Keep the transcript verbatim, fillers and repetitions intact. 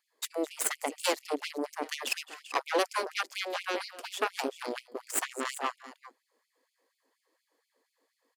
Művészete kértő bemutatása a Balatonparti Egyetemen és a helyfelállók számára.